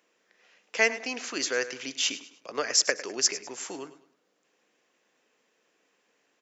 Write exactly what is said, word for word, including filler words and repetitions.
Canteen food is relatively cheap, but don't expect to always get good food.